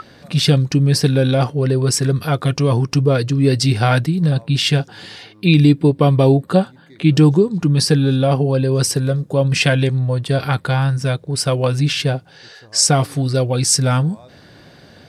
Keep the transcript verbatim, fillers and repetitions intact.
kisha mtume sallallahu alaihi wasallam akatoa hutuba juu ya jihadi, na kisha ilipopambauka kidogo mtume sallallahu alaihi wasallam kwa mshale mmoja akaanza kusawazisha safu za waislamu.